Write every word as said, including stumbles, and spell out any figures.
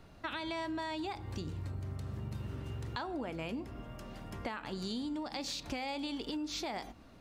على ما يأتي. أولاً، تعيين أشكال الإنشاء